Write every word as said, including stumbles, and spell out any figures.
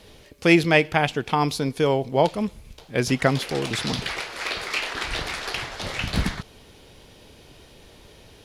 Please make Pastor Thompson feel welcome as he comes forward this morning.